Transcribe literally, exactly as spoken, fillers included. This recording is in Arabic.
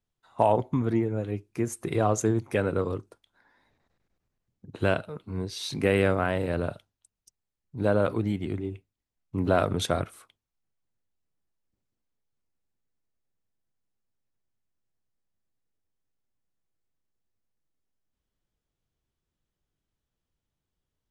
عمري ما ركزت ايه عاصمة كندا برضه. لا مش جاية معايا، لا. لا لا، قوليلي قوليلي. لا مش عارف.